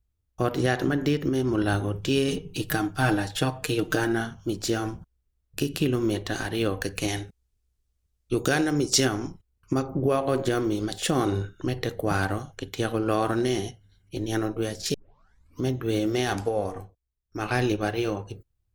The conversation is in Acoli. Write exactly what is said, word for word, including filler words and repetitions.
Ot yat madit me mulago tye i Kampala cok ki Uganda Museum ki kilomita aryo keken. Uganda Museum ma gwoko jami macon me tekwaro kityeko lorone i nino dwe acel me dwe me aboro maka alip aryo